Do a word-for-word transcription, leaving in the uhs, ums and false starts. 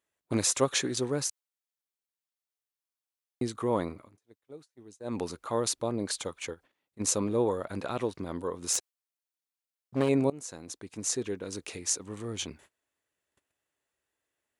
When a structure is arrested, it is growing until it closely resembles a corresponding structure in some lower and adult member of the cell. It may in one sense be considered as a case of reversion.